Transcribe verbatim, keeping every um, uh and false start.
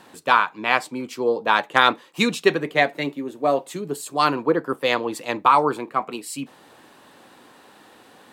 dot mass mutual dot com. Huge tip of the cap thank you as well to the Swan and Whitaker families and Bowers and Company C.